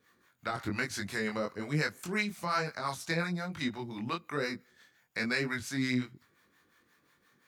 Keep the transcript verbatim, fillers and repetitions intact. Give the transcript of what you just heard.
Doctor Mixon came up, and we had three fine, outstanding young people who looked great, and they received